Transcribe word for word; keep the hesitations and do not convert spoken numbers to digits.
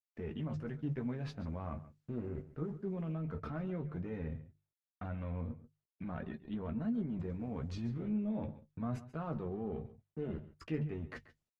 で、今それ聞いて思い出したのは、うんうん。ドイツ語のなんか慣用句で、あの、まあ、要は何にでも自分のマスタードをうん。つけていくっ